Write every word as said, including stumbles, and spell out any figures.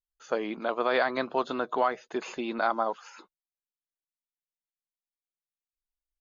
wrtha i na fyddai angen bod yn y gwaith dydd Llun a Mawrth.